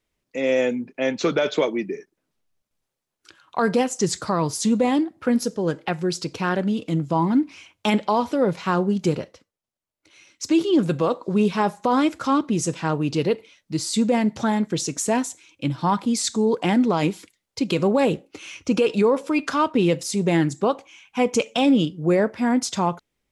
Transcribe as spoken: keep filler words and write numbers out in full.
And, and so that's what we did. Our guest is Carl Subban, principal at Everest Academy in Vaughan and author of How We Did It. Speaking of the book, we have five copies of How We Did It, The Subban Plan for Success in Hockey, School, and Life, to give away. To get your free copy of Subban's book, head to any Where Parents Talk